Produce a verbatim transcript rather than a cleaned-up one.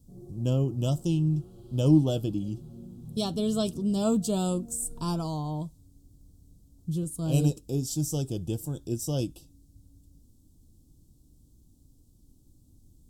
No, nothing, no levity. Yeah, there's, like, no jokes at all. Just, like... And it, it's just, like, a different... It's, like...